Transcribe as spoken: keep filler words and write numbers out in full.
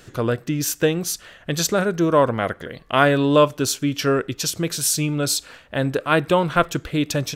collect these things and just let it do it automatically. I love this feature. It just makes it seamless and I don't have to pay attention